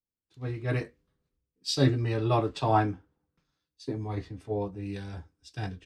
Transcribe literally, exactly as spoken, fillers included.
to where you get it. It's saving me a lot of time sitting waiting for the uh, standard